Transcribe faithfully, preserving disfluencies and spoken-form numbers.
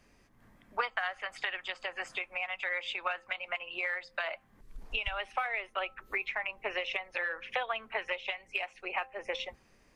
with us instead of just as a student manager as she was many, many years. But, you know, as far as like returning positions or filling positions, yes, we have positions